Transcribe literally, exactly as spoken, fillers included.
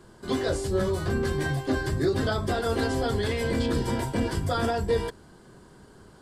Educação, eu trabalho honestamente para defender.